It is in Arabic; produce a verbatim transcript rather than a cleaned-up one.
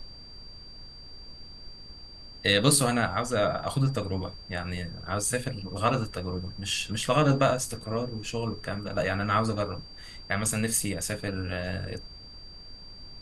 إيه، بصوا انا عاوز اخد التجربه، يعني عاوز اسافر لغرض التجربه، مش مش لغرض بقى استقرار وشغل والكلام ده، لا يعني انا عاوز اجرب. يعني مثلا نفسي اسافر آه،